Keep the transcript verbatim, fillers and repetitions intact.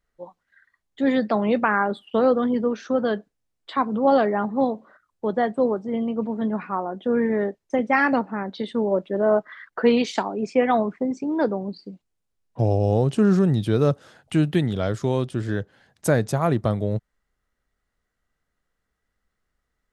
就是等于把所有东西都说的差不多了，然后我再做我自己那个部分就好了。就是在家的话，其实我觉得可以少一些让我分心的东西。哦，就是说你觉得，就是对你来说，就是在家里办公